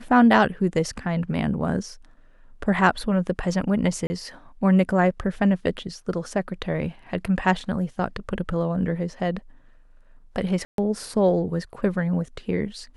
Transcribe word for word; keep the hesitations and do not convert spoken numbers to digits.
found out who this kind man was. Perhaps one of the peasant witnesses, or Nikolai Parfenovich's little secretary, had compassionately thought to put a pillow under his head. But his whole soul was quivering with tears.